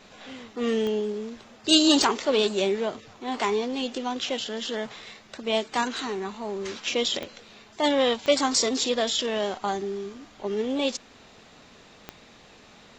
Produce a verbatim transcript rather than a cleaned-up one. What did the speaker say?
嗯，印印象特别炎热，因为感觉那个地方确实是特别干旱，然后缺水。但是非常神奇的是，嗯，我们那